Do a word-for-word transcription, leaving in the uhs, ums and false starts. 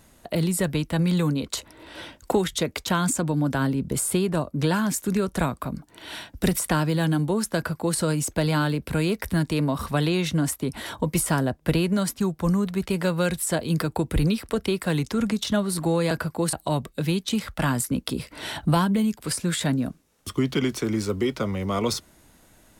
Elizabeta Milunič. Košček časa bomo dali besedo, glas tudi otrokom. Predstavila nam bosta, kako so izpeljali projekt na temo hvaležnosti, opisala prednosti v ponudbi tega vrtca in kako pri njih poteka liturgična vzgoja, kako ob večjih praznikih. Vabljeni k poslušanju. Vzgojiteljica Elizabeta me je malo